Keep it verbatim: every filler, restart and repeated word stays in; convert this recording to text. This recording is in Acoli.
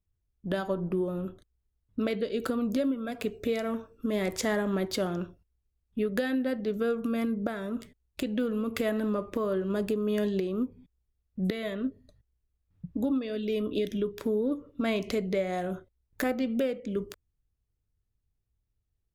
doko dwong, medo i kom jami ma kipito me acata macon. Uganda Development Bank ki dul mukene mapol ma gimiyo lim, den gumiyo lim it lupur ma ite dero kadi bed lupur